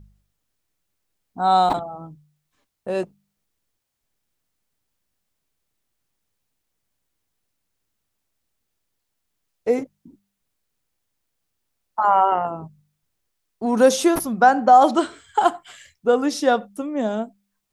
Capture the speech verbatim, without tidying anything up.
Aa, evet. E, aa, uğraşıyorsun. Ben daldım. Dalış yaptım ya.